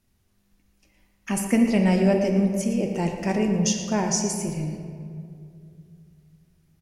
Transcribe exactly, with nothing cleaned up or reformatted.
Azken trena joaten utzi eta elkarri musuka hasi ziren.